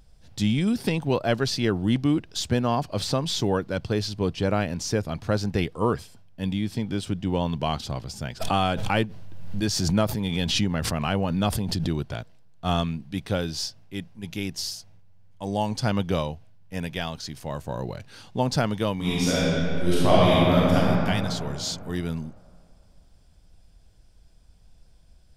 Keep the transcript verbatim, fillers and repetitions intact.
Do you think we'll ever see a reboot, spin-off of some sort that places both Jedi and Sith on present-day Earth? And do you think this would do well in the box office? Thanks. Uh, I. This is nothing against you, my friend. I want nothing to do with that um, because it negates a long time ago in a galaxy far, far away. A long time ago means that it was probably around the time of dinosaurs or even